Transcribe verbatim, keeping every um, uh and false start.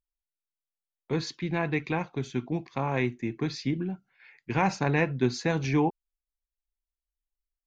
Ospina déclare que ce contrat a été possible grâce à l'aide de Sergio